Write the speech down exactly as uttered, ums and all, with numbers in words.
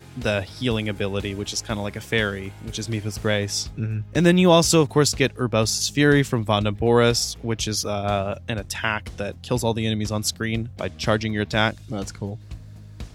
the healing ability, which is kind of like a fairy, which is Mipha's Grace. Mm-hmm. And then you also, of course, get Urbosa's Fury from Vanda Boris, which is uh, an attack that kills all the enemies on screen by charging your attack. That's cool.